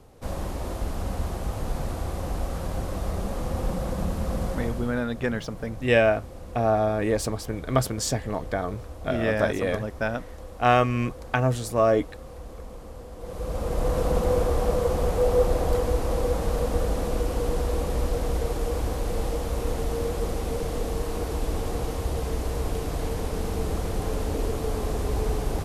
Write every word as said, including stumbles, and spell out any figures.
Wait, we went in again or something. Yeah. Uh, yeah, so it must have been, it must have been the second lockdown uh, yeah, that year. Something like that. Um, and I was just like...